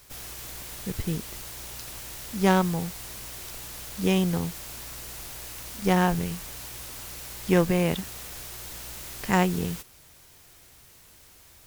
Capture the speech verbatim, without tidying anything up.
Repeat. Llamo, lleno, llave, llover, calle.